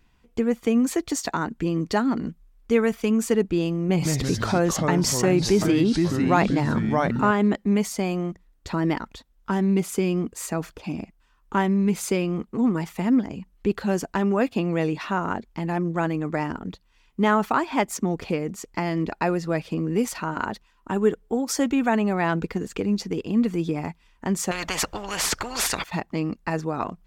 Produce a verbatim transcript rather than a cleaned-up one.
There are things that just aren't being done. There are things that are being missed yes, because I'm so busy, so busy right now. Right now. I'm missing time out. I'm missing self-care. I'm missing oh, my family because I'm working really hard and I'm running around. Now, if I had small kids and I was working this hard, I would also be running around because it's getting to the end of the year. And so there's all this school stuff happening as well.